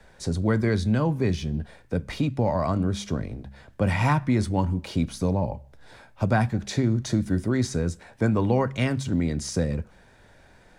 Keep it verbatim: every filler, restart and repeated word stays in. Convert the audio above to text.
It says, where there's no vision, the people are unrestrained, but happy is one who keeps the law. Habakkuk two, two through three says, then the Lord answered me and said,